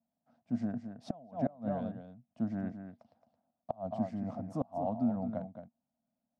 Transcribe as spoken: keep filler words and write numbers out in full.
就是像我这样的人，就是啊，就是很自豪的那种感感。